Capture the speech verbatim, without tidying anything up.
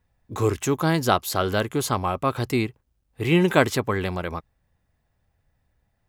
घरच्यो कांय जापसालदारक्यो सांबाळपाखातीर रीण काडचें पडलें मरे म्हाका.